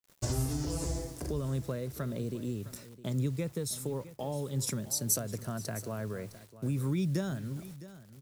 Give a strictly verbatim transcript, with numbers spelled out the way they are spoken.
will only play from A to E. And you'll get this for all instruments inside the Kontakt library. We've redone